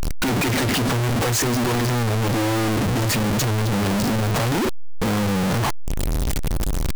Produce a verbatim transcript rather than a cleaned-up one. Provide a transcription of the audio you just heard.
creo que el equipo meta seis goles en una serie de veintiocho años en Italia.